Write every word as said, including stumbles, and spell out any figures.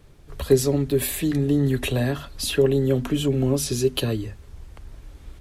Présente de fines lignes claires, surlignant plus ou moins ses écailles.